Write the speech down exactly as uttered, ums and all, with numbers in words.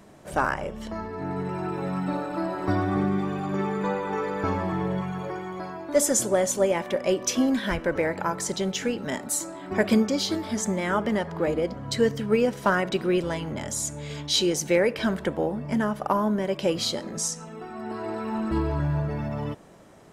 five. This is Leslie after eighteen hyperbaric oxygen treatments. Her condition has now been upgraded to a three of five degree lameness. She is very comfortable and off all medications.